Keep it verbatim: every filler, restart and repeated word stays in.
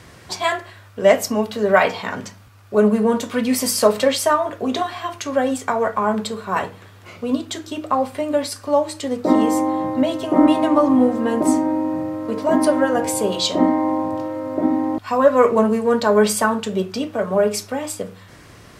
hand, let's move to the right hand. When we want to produce a softer sound, we don't have to raise our arm too high. We need to keep our fingers close to the keys, making minimal movements with lots of relaxation. However, when we want our sound to be deeper, more expressive,